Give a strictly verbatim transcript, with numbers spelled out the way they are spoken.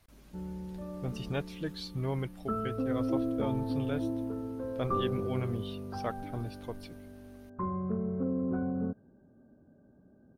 Wenn sich Netflix nur mit proprietärer Software nutzen lässt, dann eben ohne mich, sagt Hannes trotzig.